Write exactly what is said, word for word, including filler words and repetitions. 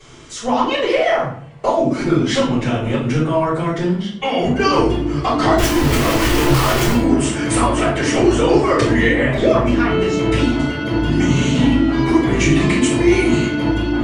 What's wrong in here? Oh, someone tell me up and took all our cartoons? Oh, no! A cartoon about cartoons! Sounds like the show's over, yeah! You're behind this, Pete. Me? What makes you think it's me?